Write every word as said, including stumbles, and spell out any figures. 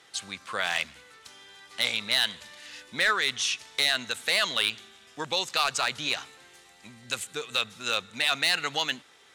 as we pray. Amen. Marriage and the family were both God's idea. The, the, the, the a man and a woman